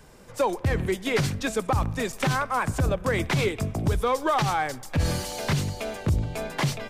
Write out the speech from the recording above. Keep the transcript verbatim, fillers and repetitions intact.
So every year, just about this time, I celebrate it with a rhyme.